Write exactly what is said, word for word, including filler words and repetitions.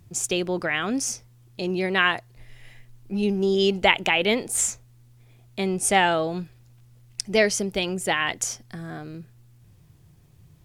stable grounds and you're not, you need that guidance. And so there's some things that, um,